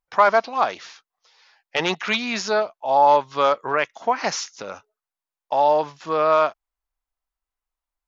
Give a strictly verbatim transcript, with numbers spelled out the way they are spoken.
private life, an increase of uh, requests of uh,